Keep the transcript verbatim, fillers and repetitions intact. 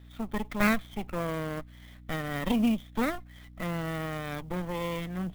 super classico, eh, rivisto, eh, dove non